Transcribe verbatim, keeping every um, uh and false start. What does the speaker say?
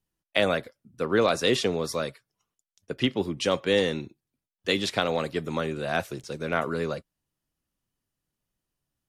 And like the realization was like the people who jump in, they just kind of want to give the money to the athletes. Like they're not really like